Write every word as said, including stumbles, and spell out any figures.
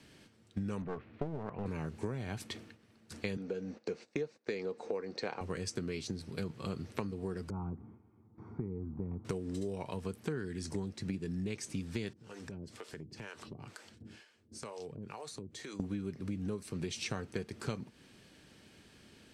number four on our graph. And then the fifth thing, according to our estimations uh, from the Word of God, says that the War of a Third is going to be the next event on God's prophetic time clock. So, and also too, we would we note from this chart that the come